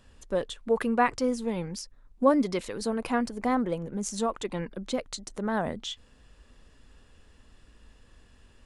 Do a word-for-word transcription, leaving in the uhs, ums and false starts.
but, walking back to his rooms, wondered if it was on account of the gambling that Missus Octagon objected to the marriage.